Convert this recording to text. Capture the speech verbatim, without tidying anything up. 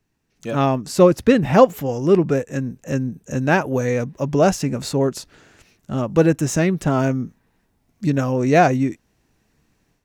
Yeah. Um, so it's been helpful a little bit in, in, in that way, a, a blessing of sorts. Uh, but at the same time, you know, yeah, you,